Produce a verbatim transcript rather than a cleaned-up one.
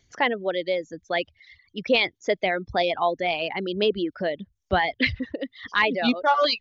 It's kind of what it is. It's like you can't sit there and play it all day. I mean, maybe you could, but I don't. You probably